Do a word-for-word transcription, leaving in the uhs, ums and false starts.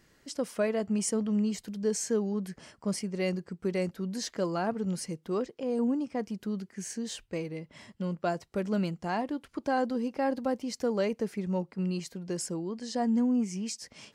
Esta-feira, a admissão do Ministro da Saúde, considerando que perante o descalabro no setor é a única atitude que se espera. Num debate parlamentar, o deputado Ricardo Batista Leite afirmou que o Ministro da Saúde já não existe